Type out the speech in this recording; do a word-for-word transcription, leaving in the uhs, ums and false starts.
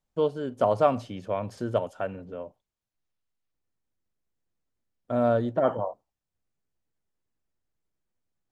说是早上起床吃早餐的时候，呃，一大早